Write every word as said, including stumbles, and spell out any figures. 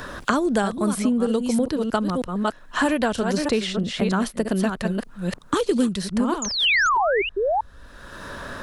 Alda on seeing the locomotive come up, hurried out of the station and asked the conductor, "Are you going to start?"